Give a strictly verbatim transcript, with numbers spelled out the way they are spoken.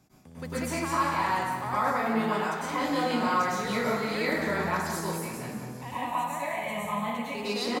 With TikTok ads, our revenue went up ten million dollars year over year during back to school season. At Foster and its online education,